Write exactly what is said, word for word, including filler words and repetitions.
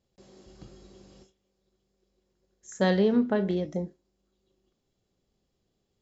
салем победы